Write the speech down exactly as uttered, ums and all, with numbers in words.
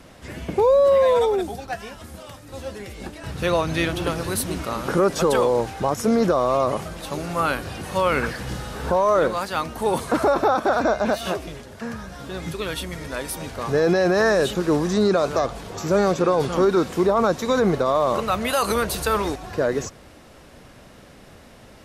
제가 여러분의 모공까지 쏘셔드리겠습니다. 저희가 언제 이런 촬영 해보겠습니까? 그렇죠. 맞죠? 맞습니다. 정말 헐 헐 이런 거 하지 않고 저는 무조건 열심히입니다. 알겠습니까? 네네네. 저기 우진이랑 딱 지성이 형처럼 그렇죠. 저희도 둘이 하나 찍어야 됩니다. 끝납니다. 그러면 진짜로. 오케이 알겠습니다.